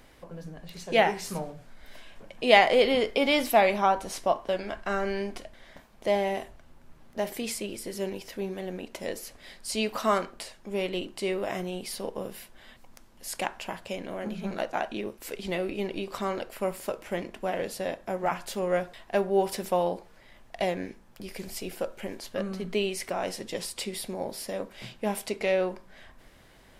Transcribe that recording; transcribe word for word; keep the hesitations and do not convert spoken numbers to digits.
Isn't it? As you said, yes. Really small. Yeah, it is, it is very hard to spot them, and their their faeces is only three millimetres, so you can't really do any sort of scat tracking or anything mm-hmm. like that. You you know you you can't look for a footprint, whereas a, a rat or a, a water vole, um, you can see footprints, but mm. these guys are just too small, so you have to go